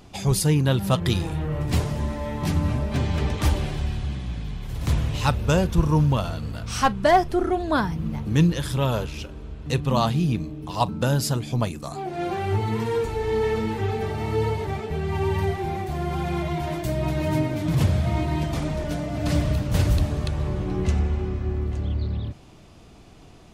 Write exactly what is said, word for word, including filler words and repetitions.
حسين الفقيه، حبات الرمان. حبات الرمان من إخراج إبراهيم عباس الحميضة.